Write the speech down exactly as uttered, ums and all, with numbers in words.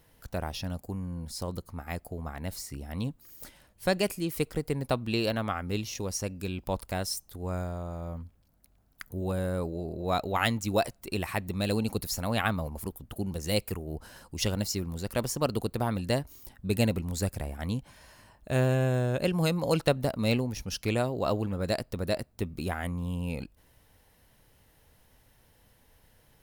اكتر عشان اكون صادق معاكم ومع نفسي يعني. فجت لي فكرة ان طب ليه انا ما اعملش واسجل بودكاست و... و... و... وعندي وقت الى حد ما، لو اني كنت في ثانويه عامه والمفروض كنت اكون بذاكر و... وشغل نفسي بالمذاكره، بس برضو كنت بعمل ده بجانب المذاكره يعني. آه المهم قلت ابدا ماله مش مشكله. واول ما بدات بدات يعني